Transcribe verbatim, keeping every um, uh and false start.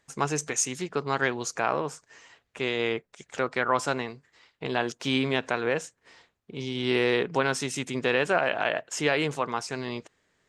más específicos, más rebuscados, que, que creo que rozan en, en la alquimia tal vez. Y eh, bueno, si, si te interesa, eh, eh, sí hay información en internet